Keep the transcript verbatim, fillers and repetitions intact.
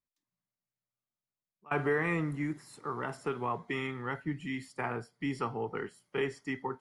Liberian youths arrested while being refugee status visa holders face deportation.